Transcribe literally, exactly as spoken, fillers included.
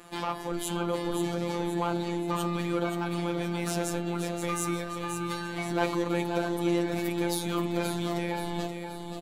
Bajo el suelo por un periodo igual o superior a nueve meses según la especie. La correcta identificación permite